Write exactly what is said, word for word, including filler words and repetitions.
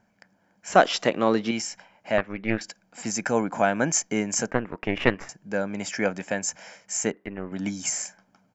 Such technologies have reduced physical requirements in certain vocations, the Ministry of Defence said in a release.